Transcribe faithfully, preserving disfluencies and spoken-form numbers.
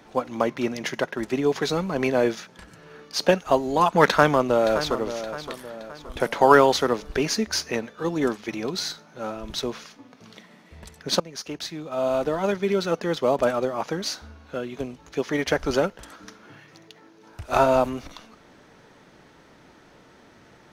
what might be an introductory video for some. I mean, I've spent a lot more time on the time sort on of the, sort of the, tutorial sort of basics in earlier videos. Um, so if, if something escapes you, uh, there are other videos out there as well by other authors. Uh, you can feel free to check those out. Um,